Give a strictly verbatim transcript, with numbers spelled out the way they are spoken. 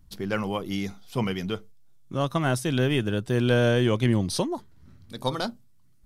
spiller nå i sommervinduet. Da kan jeg stille videre til Joakim Jonsson da. Det kommer det.